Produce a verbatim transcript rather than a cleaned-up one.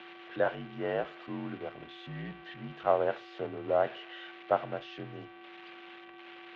La rivière coule vers le sud puis traverse le lac par Machene.